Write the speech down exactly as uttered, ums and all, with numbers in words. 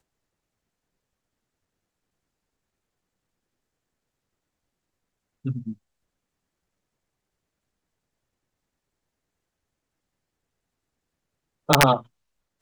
啊哈，